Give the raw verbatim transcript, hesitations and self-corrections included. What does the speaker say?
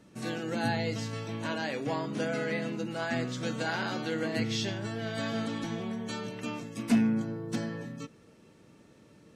Rise, and I wander in the night without direction.